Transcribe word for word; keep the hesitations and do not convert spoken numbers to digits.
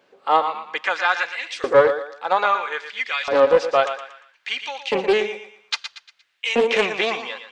Um, because as an introvert, I don't know if you guys know this, but people can be inconvenient.